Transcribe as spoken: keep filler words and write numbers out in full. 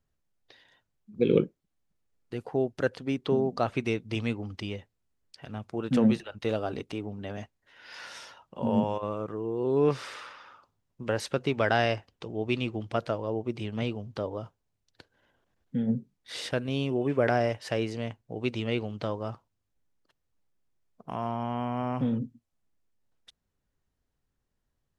बिल्कुल। देखो पृथ्वी तो हम्म। काफी देर धीमी घूमती है है ना, पूरे हम्म। चौबीस घंटे लगा लेती है घूमने में। हम्म। और उफ, बृहस्पति बड़ा है तो वो भी नहीं घूम पाता होगा, वो भी धीमा ही घूमता होगा। हम्म। शनि वो भी बड़ा है साइज में, वो भी धीमा ही घूमता होगा। आ, हम्म।